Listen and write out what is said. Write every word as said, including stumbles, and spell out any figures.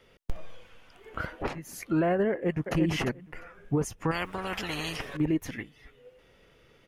His later education was primarily military.